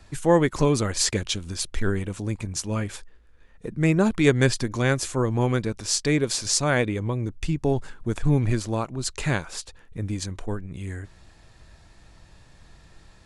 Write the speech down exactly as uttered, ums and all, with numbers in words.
Before we close our sketch of this period of Lincoln's life, it may not be amiss to glance for a moment at the state of society among the people with whom his lot was cast in these important years.